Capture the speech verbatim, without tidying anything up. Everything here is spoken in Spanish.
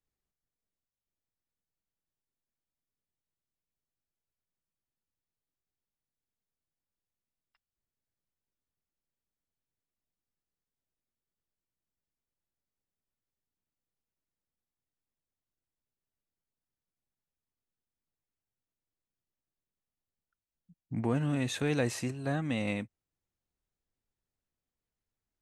Bueno, eso de las islas me